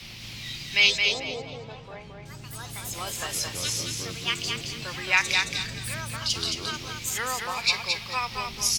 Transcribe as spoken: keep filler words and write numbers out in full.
Maybe. Blood vessels. The reaction. The reaction. Neurological problems.